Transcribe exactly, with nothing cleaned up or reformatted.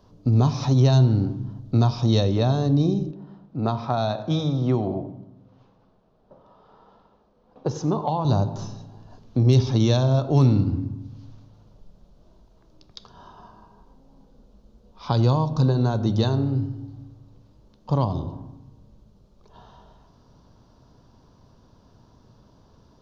محيا محييان محائي. اسم آلة محياء hayo qilinadigan qurol.